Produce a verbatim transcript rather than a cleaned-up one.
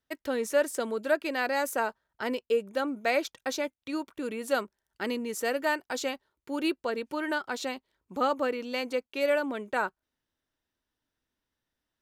थंयसर समुद्र किनारे आसा आनी एकदम बेश्ट अशें ट्यूब ट्युरिजम आनी निसर्गान अशें पुरी परिपूर्ण अशें भ भरिल्लें जें केरळ म्हणटा